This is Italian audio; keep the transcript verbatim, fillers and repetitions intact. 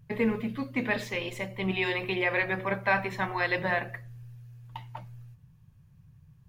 tenuti tutti per sé i sette milioni che gli avrebbe portati Samuele Berck.